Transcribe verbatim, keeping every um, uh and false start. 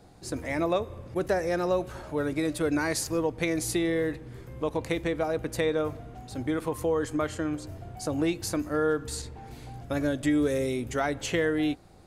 Some antelope. With that antelope, we're gonna get into a nice little pan-seared local Capay Valley potato, some beautiful foraged mushrooms, some leeks, some herbs. I'm gonna do a dried cherry.